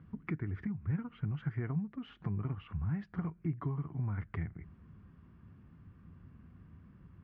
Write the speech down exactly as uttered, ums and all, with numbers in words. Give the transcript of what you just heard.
και τελευταίο μέρος ενός αφιερώματος στον Ρώσο μαέστρο Ιγκόρ Μαρκέβιτς.